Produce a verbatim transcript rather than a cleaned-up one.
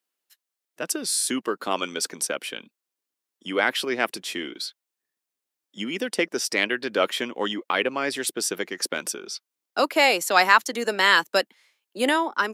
That's a super common misconception. You actually have to choose. You either take the standard deduction or you itemize your specific expenses. Okay, so I have to do the math, but, you know, I'm